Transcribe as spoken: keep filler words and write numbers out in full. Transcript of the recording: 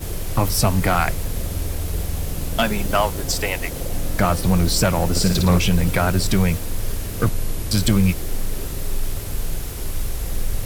of some guy. I mean, notwithstanding. God's the one who set all this into motion, and God is doing, or is doing